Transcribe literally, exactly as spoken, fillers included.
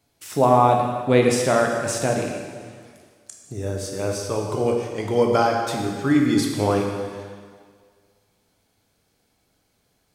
flawed way to start a study. Yes, yes. So going and going back to your previous point,